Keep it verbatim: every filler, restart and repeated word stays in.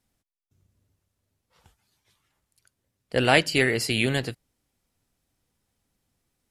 The light year is a unit of